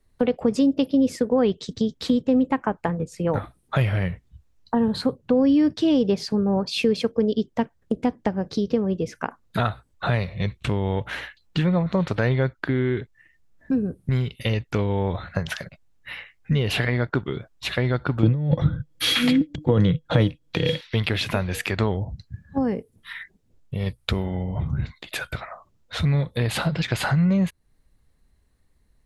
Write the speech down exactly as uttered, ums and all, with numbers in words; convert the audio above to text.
それ個人的にすごい聞き、聞いてみたかったんですよ。あ、はいはい。あの、そ、どういう経緯でその就職に至った、至ったか聞いてもいいですか？あ、はい。えっと、自分がもともと大学うん。に、えっと、何ですかね。に、社会学部、社会学部のうん。ところに入って勉強してたんですけど、はい。えっと、いつだったかな。その、えーさ、確かさんねん